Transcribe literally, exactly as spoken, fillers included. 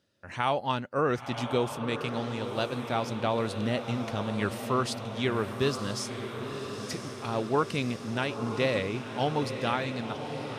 How on earth did you go from making only eleven thousand dollars net income in your first year of business to uh, working night and day, almost dying in the